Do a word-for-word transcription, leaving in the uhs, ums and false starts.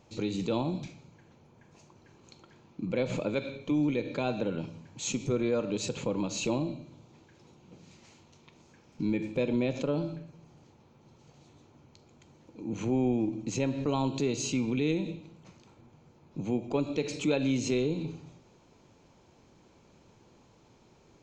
Président, bref, avec tous les cadres supérieurs de cette formation, me permettre vous implanter, si vous voulez, vous contextualiser